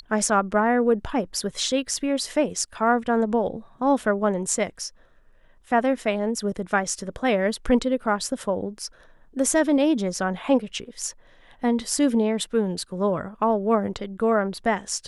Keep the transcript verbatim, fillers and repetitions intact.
I saw briarwood pipes with Shakespeare's face carved on the bowl, all for one and six. Feather fans with advice to the players printed across the folds, the seven ages on handkerchiefs, and souvenir spoons galore, all warranted Gorham's best,